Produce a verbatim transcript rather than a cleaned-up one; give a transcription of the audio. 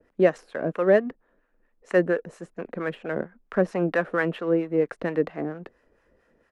Yes, Sir Ethelred, said the Assistant Commissioner, pressing deferentially the extended hand.